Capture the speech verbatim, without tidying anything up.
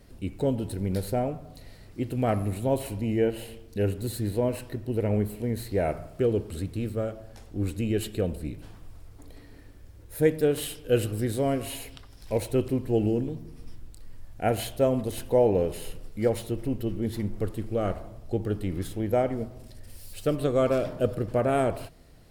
e com determinação e tomar nos nossos dias as decisões que poderão influenciar pela positiva os dias que hão de vir. Feitas as revisões ao Estatuto do Aluno, à gestão das escolas e ao Estatuto do Ensino Particular, Cooperativo e Solidário, estamos agora a preparar